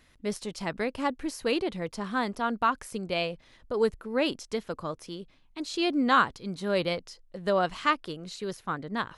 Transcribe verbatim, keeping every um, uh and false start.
Mister Tebrick had persuaded her to hunt on Boxing Day, but with great difficulty, and she had not enjoyed it, though of hacking she was fond enough.